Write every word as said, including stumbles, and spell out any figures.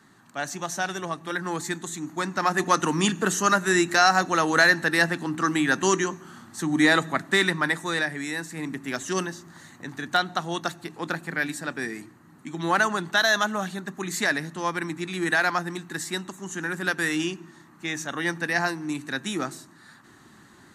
para así pasar de los actuales novecientos cincuenta a más de cuatro mil personas dedicadas a colaborar en tareas de control migratorio, seguridad de los cuarteles, manejo de las evidencias e investigaciones, entre tantas otras que, otras que realiza la P D I. Y como van a aumentar además los agentes policiales, esto va a permitir liberar a más de mil trescientos funcionarios de la P D I que desarrollan tareas administrativas